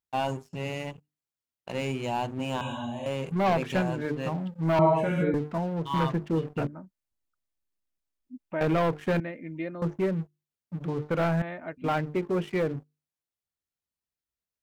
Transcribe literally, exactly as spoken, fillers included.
ख्याल से, अरे याद नहीं आ रहा है मैं मेरे ऑप्शन ख्याल दे से। देता हूँ मैं ऑप्शन दे देता हूँ उसमें हाँ से चूज पूछिए। करना। पहला ऑप्शन है इंडियन ओशियन, दूसरा है अटलांटिक ओशियन,